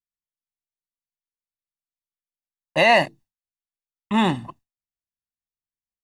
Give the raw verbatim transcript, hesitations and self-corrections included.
É? Hum.